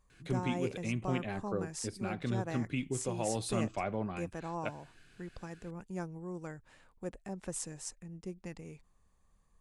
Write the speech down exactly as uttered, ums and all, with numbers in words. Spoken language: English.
compete with Aimpoint Acro. It's not going to compete with the Holosun five oh nine. Give it all, replied the young ruler with emphasis and dignity.